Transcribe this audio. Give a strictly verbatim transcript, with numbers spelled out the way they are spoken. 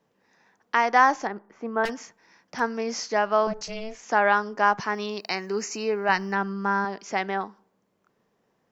Ida Simmons, Thamizhavel G Sarangapani and Lucy Ratnammah Samuel